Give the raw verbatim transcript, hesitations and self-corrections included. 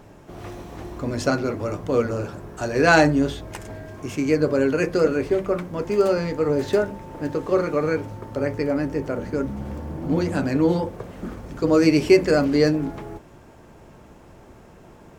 comenzando por los pueblos aledaños y siguiendo por el resto de la región. Con motivo de mi profesión me tocó recorrer prácticamente esta región muy a menudo, y como dirigente también